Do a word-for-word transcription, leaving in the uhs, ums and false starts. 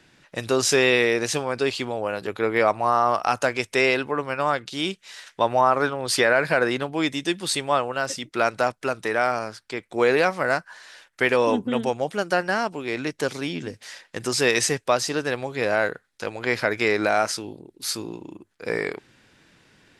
Entonces, en ese momento dijimos, bueno, yo creo que vamos a, hasta que esté él por lo menos aquí, vamos a renunciar al jardín un poquitito y pusimos algunas así plantas planteras que cuelgan, ¿verdad? Pero no Ujú. podemos plantar nada porque él es terrible. Entonces, ese espacio le tenemos que dar, tenemos que dejar que él haga su, su, eh,